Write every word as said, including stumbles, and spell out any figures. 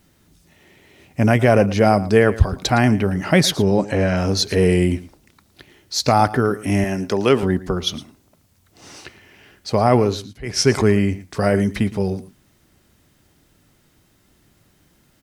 And I got a job there part-time during high school as a stocker and delivery person. So I was basically driving people